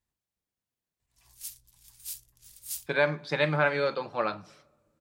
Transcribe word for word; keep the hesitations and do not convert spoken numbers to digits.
Será, será el mejor amigo de Tom Holland.